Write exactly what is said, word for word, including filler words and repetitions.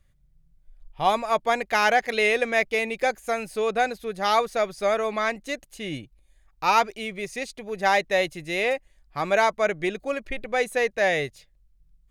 हम अपन कारक लेल मैकेनिकक संशोधन सुझावसभसँ रोमाञ्चित छी। आब ई विशिष्ट बुझाइत अछि जे हमरा पर बिलकुल फिट बैसैत अछि।